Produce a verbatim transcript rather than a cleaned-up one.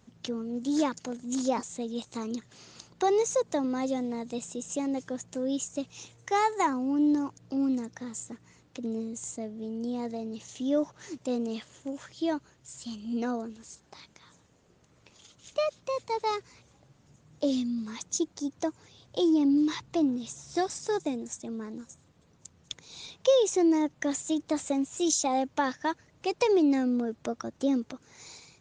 que un día podía ser extraño. Por eso tomaron la decisión de construirse cada uno una casa que les servía de refugio, de refugio si no nos atacaban. El más chiquito y el más perezoso de los hermanos, que hizo una casita sencilla de paja que terminó en muy poco tiempo.